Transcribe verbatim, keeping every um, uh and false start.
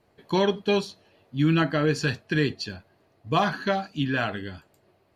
cortos y una cabeza estrecha, baja y larga.